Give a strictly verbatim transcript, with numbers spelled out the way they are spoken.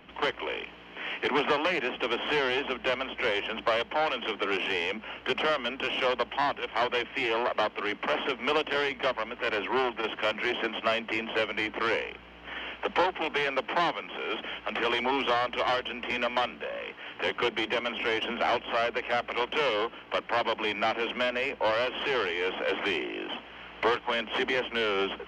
quickly. It was the latest of a series of demonstrations by opponents of the regime determined to show the pontiff how they feel about the repressive military government that has ruled this country since nineteen seventy-three. The Pope will be in the provinces until he moves on to Argentina Monday. There could be demonstrations outside the capital too, but probably not as many or as serious as these. Bert Quint, C B S News,